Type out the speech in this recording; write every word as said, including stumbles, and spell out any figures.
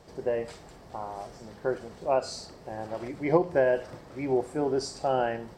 today, uh, some encouragement to us. And uh, we, we hope that we will fill this time